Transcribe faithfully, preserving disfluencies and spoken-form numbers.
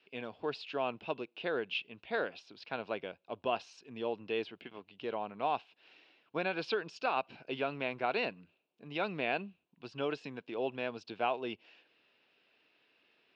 in a horse-drawn public carriage in Paris. It was kind of like a, a bus in the olden days where people could get on and off. When at a certain stop, a young man got in, and the young man was noticing that the old man was devoutly